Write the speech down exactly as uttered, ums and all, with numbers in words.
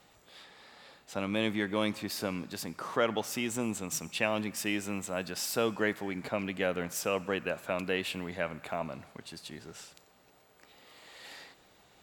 So I know many of you are going through some just incredible seasons and some challenging seasons. And I'm just so grateful we can come together and celebrate that foundation we have in common, which is Jesus.